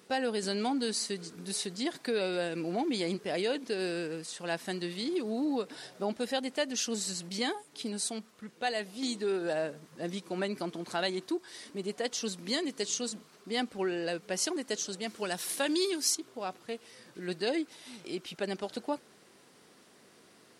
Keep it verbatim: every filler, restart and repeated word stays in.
Pas le raisonnement de se, de se dire qu'à un moment, mais il y a une période euh, sur la fin de vie où ben, on peut faire des tas de choses bien qui ne sont plus pas la vie de la, la vie qu'on mène quand on travaille et tout, mais des tas de choses bien, des tas de choses bien pour le patient, des tas de choses bien pour la famille aussi, pour après le deuil, et puis pas n'importe quoi.